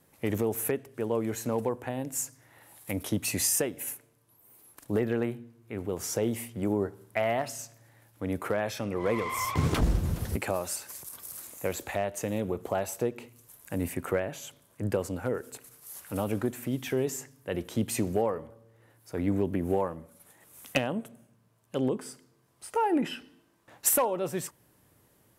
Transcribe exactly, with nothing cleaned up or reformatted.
It will fit below your snowboard pants and keeps you safe. Literally, it will save your ass when you crash on the rails, because there's pads in it with plastic, and if you crash, it doesn't hurt. Another good feature is that it keeps you warm, so you will be warm. And it looks stylish. So, das ist